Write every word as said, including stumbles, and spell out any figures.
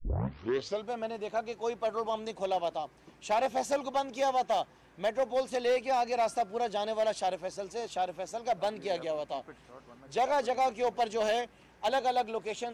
फैसल पे मैंने देखा कि कोई पेट्रोल पंप नहीं खोला हुआ था, शार फैसल को बंद किया हुआ था। मेट्रोपोल से लेके आगे रास्ता पूरा जाने वाला शार फैसल से शार फैसल का बंद किया गया हुआ था। जगह जगह के ऊपर जो है अलग अलग लोकेशन